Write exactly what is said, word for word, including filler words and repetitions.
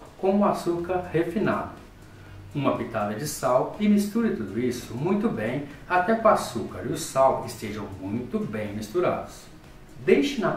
com o açúcar refinado, uma pitada de sal e misture tudo isso muito bem até que o açúcar e o sal estejam muito bem misturados. Deixe na